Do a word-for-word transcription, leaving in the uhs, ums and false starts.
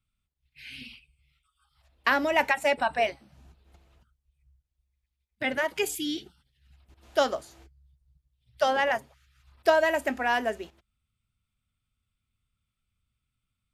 Amo La Casa de Papel. ¿Verdad que sí? Todos. Todas las, todas las temporadas las vi.